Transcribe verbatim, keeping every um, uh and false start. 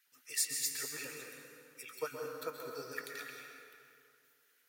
es siniestro brillante, el cual nunca pudo derrotarle.